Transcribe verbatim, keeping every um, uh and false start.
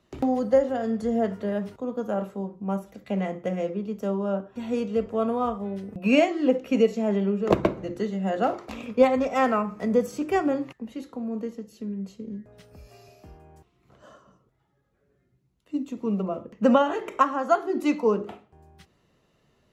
وديجا عندي هاد كلكم كتعرفوا ماسك القناع الذهبي اللي تا هو كيحيد لي بوا نوار وقال لك كي دير شي حاجه للوجه ودير حتى شي حاجه. يعني انا عند هادشي كامل مشيت كومونديت هادشي من شي فين تيكون دماغك دماغك اهزر فين تيكون